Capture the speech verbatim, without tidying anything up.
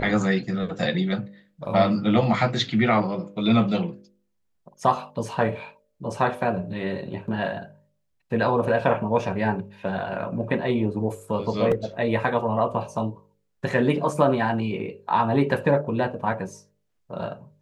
حاجه زي كده تقريبا. اه فاللي هم محدش كبير على الغلط، كلنا بنغلط. صح، ده صحيح، ده صحيح فعلا. إيه، احنا في الاول وفي الاخر احنا بشر يعني، فممكن اي ظروف بالظبط. تتغير، اي حاجه طارئه تحصل تخليك اصلا يعني عمليه تفكيرك كلها تتعكس.